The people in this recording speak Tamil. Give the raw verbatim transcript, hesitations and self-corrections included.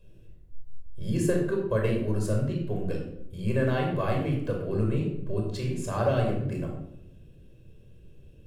ஈசற்குப் படை ஒரு சந்திப் பொங்கல் ஈனனாய் வாய்வைத்த போலுமே போச்சே சாராயம் தினம்.